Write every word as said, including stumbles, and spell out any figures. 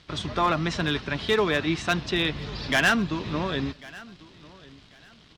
Resultado de las mesas en el extranjero, Beatriz Sánchez ganando, ¿no? En, ganando.